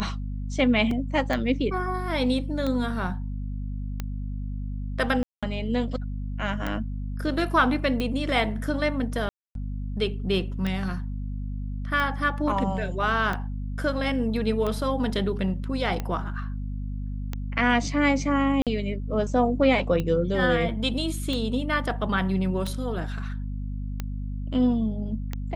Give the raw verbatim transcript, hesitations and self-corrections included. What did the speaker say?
ใช่ไหม? ถ้าจำไม่ผิใชด ่ นิดหนึ่งอะค่ะ แต่มัน อ๋อ นิดหนึ่ง อะฮะ คือด้วยความที่เป็นดิสนีย์แลนด์ เครื่องเล่นมันจะ เด็ก ๆ ไหมคะ? ถ้า ถ้าพูอ๋อ ดถึงแบบว่าเครื่องเล่น Universal มันจะดูเป็นผู้ใหญ่กว่า อา ใช่ ๆ Universal ผู้ใหญ่กว่าเยอะเลใช่ ย Disney Sea นี่น่าจะประมาณ Universal แหละค่ะ อืม